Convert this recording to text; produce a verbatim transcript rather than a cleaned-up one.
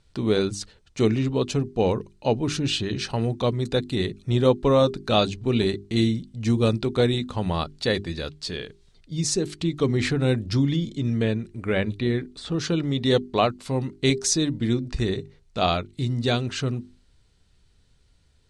Wales চল্লিশ বছর পর অবশেষে সমকামিতাকে নিরপরাধ কাজ বলে এই যুগান্তকারী ক্ষমা চাইতে যাচ্ছে। ই safety commissioner Julie Inman গ্র্যান্টের social media platform এক্সের বিরুদ্ধে তার ইনজাংশন